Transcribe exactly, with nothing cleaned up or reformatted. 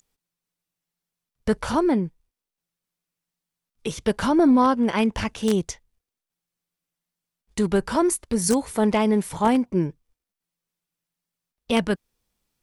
Bekommen. Ich bekomme morgen ein Paket. Du bekommst Besuch von deinen Freunden. Er bekommt